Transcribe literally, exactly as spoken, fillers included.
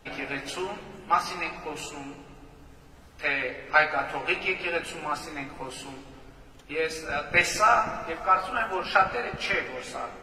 Եկեղեցու մասին ենք խոսում, թե հայկաթողիկ եկեղեցու մասին ենք խոսում, ես տեսա և կարծում եմ, որ շատերը չէ, որ սա